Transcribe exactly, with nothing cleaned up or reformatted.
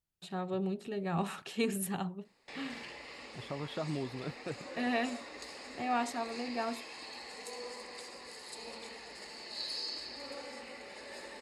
Achava muito legal quem usava. Achava charmoso, né? É, eu achava legal.